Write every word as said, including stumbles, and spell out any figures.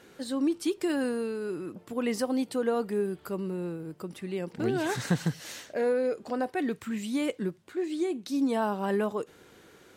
Zoo mythique euh, pour les ornithologues euh, comme, euh, comme tu l'es un peu, oui. hein, euh, qu'on appelle le pluvier, le pluvier guignard. Alors,